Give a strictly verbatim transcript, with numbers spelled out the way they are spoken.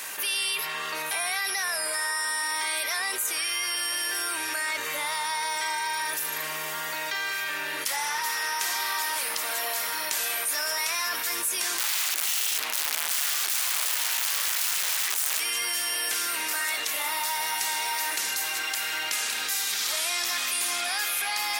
feet and a light unto my path. Thy word is a lamp unto my path. When I feel afraid,